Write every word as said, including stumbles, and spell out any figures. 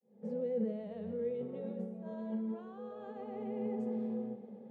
With every new sunrise